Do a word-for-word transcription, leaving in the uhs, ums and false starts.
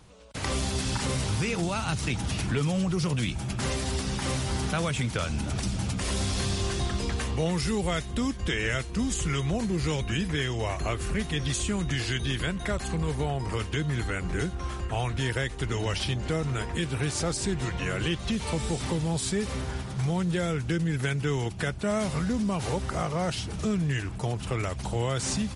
V O A Afrique, le monde aujourd'hui. À Washington. Bonjour à toutes et à tous, le monde aujourd'hui, V O A Afrique, édition du jeudi vingt-quatre novembre deux mille vingt-deux, en direct de Washington, Idrissa Sedoudia. Les titres pour commencer: Mondial deux mille vingt-deux au Qatar, le Maroc arrache un nul contre la Croatie,